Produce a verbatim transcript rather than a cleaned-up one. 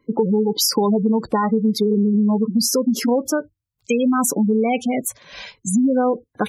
Ik ook op school hebben ook daar eventuele mening over. Dus zo die grote thema's, ongelijkheid, zie je wel, dat